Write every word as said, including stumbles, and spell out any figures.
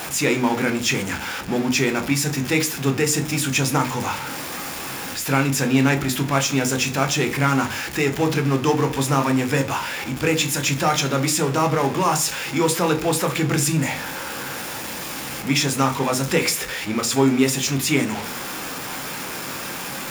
Akcija ima ograničenja. Moguće je napisati tekst do deset tisuća znakova. Stranica nije najpristupačnija za čitače ekrana, te je potrebno dobro poznavanje weba i prečica čitača da bi se odabrao glas i ostale postavke brzine. Više znakova za tekst ima svoju mjesečnu cijenu.